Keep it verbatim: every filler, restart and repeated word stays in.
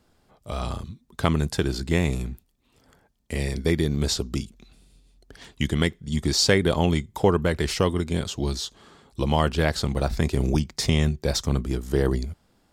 um, coming into this game, and they didn't miss a beat. You can make you could say the only quarterback they struggled against was Lamar Jackson, but I think in week ten, that's going to be a very